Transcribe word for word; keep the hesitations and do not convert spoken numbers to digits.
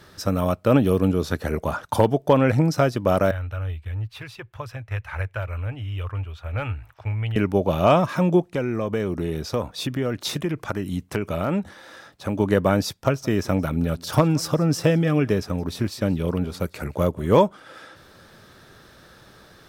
나왔다는 여론조사 결과 거부권을 행사하지 말아야 한다는 의견이 칠십 퍼센트에 달했다라는 이 여론조사는 국민일보가 한국갤럽에 의뢰해서 십이월 칠일, 팔일 이틀간 전국의 만 십팔 세 이상 남녀 천삼십삼 명을 대상으로 실시한 여론조사 결과고요.